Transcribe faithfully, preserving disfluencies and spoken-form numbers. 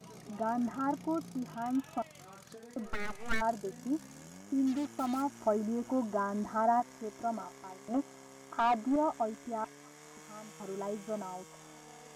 गान्धारको तिहान बारदेखि सिन्धुसम्म फैलिएको गान्धारा क्षेत्रमा पाइने आद्य ऐतिहासिक तिहानहरूलाई जनाउँछ।